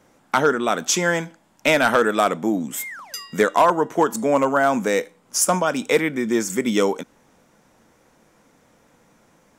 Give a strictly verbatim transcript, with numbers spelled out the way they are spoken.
I heard a lot of cheering and I heard a lot of boos. There are reports going around that somebody edited this video and